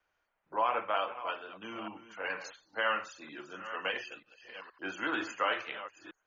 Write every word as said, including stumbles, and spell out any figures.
brought about by the new transparency of information is really striking.